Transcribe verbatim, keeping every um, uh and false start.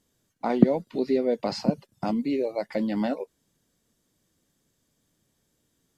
Allò podia haver passat amb vida de Canyamel?